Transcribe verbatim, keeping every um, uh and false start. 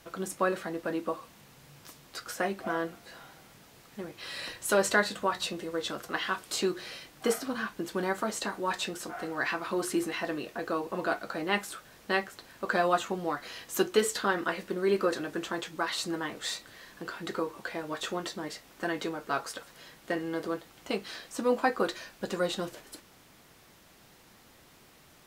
not going to spoil it for anybody, but fuck's sake, man. Anyway, so I started watching the originals, and I have to, this is what happens whenever I start watching something where I have a whole season ahead of me. I go, oh my god, okay, next, next, okay, I'll watch one more. So this time I have been really good, and I've been trying to ration them out and kind of go, okay, I'll watch one tonight, then I do my blog stuff, then another one thing. So I've been quite good, but the original,